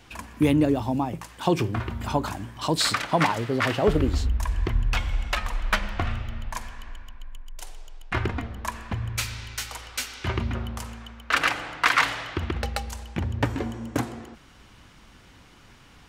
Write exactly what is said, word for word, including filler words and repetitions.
原料要好买、好做、好看、好吃、好卖，都是好销售的意思。